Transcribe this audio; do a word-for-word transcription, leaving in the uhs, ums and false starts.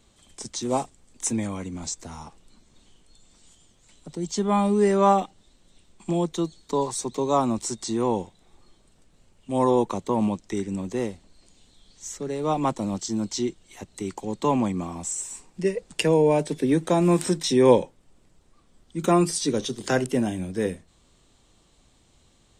土は詰め終わりました。あと一番上はもうちょっと外側の土を盛ろうかと思っているので、それはまた後々やっていこうと思います。で、今日はちょっと床の土を床の土がちょっと足りてないので、